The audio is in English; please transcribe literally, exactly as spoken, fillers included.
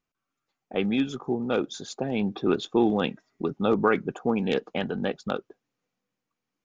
A musical note sustained to its full length, with no break between it and the next note.